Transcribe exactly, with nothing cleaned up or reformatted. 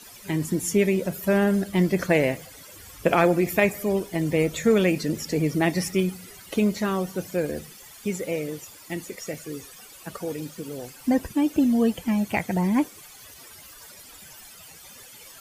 and sincerely affirm and declare that I will be faithful and bear true allegiance to His Majesty, King Charles the Third, his heirs and successors, according to law.นึกให้ตีมวยใครกากระดาษ